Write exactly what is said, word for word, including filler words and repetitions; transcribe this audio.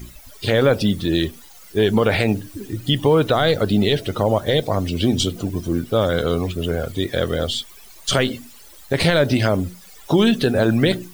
kalder dit, øh, må der han give både dig og dine efterkommere Abraham som sin, så du kan følge, der er, nu skal jeg se her, det er vers tre, der kalder de ham Gud den almægtige,